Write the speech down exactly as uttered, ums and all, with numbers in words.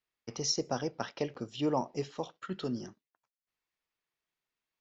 été séparés par quelque violent effort pluttonien.